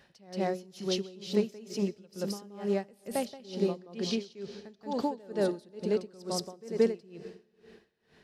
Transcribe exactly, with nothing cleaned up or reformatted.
Humanitarian situation facing the people of Somalia, especially in Mogadishu, and called for those with political responsibility